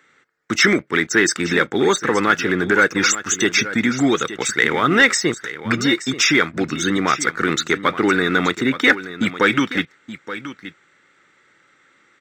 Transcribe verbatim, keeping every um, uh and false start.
Почему полицейские для полуострова начали набирать лишь спустя четыре года после его аннексии, где и чем будут заниматься крымские патрульные на материке, и пойдут ли